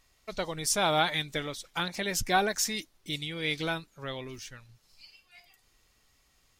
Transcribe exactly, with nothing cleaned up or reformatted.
Protagonizada entre Los Angeles Galaxy y New England Revolution.